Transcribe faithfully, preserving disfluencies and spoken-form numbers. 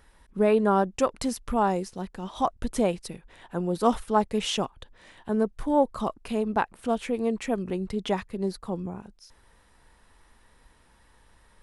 Reynard dropped his prize like a hot potato and was off like a shot, and the poor cock came back fluttering and trembling to Jack and his comrades.